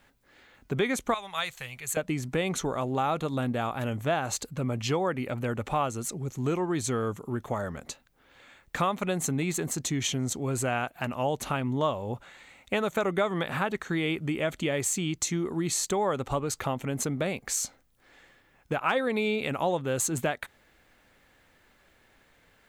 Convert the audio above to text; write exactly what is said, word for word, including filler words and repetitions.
The biggest problem, I think, is that these banks were allowed to lend out and invest the majority of their deposits with little reserve requirement. Confidence in these institutions was at an all-time low, and the federal government had to create the F D I C to restore the public's confidence in banks. The irony in all of this is that